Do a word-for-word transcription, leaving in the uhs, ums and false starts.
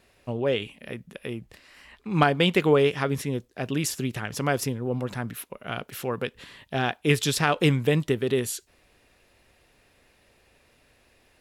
way. I, I, my main takeaway, having seen it at least three times, I might have seen it one more time before, uh, before, but uh, is just how inventive it is.